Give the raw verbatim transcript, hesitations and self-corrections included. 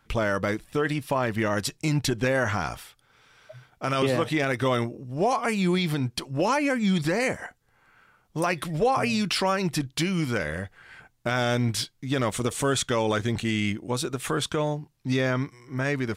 player about thirty-five yards into their half. And I was yeah. looking at it going, what are you even, why are you there? Like, what are you trying to do there? And, you know, for the first goal, I think he, was it the first goal? Yeah, maybe the